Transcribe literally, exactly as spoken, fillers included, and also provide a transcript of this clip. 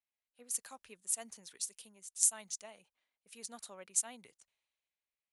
Here is a copy of the sentence which the king is to sign today, if he has not already signed it.